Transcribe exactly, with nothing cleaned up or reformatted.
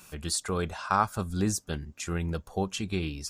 destroyed half of Lisbon during the Portuguese